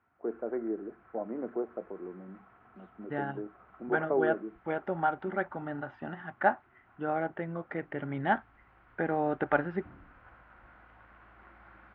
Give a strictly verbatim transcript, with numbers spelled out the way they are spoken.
cuesta seguirlo, o a mí me cuesta por lo menos. No, no ya. Un bueno, voy a, voy a tomar tus recomendaciones acá. Yo ahora tengo que terminar, pero ¿te parece si